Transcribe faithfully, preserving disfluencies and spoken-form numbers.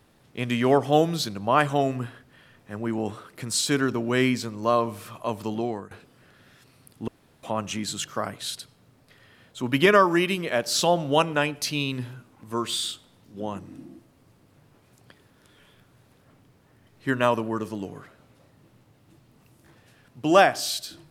into your homes, into my home, and we will consider the ways and love of the Lord. Look upon Jesus Christ. So we'll begin our reading at Psalm one nineteen, verse one. Hear now the word of the Lord. Blessed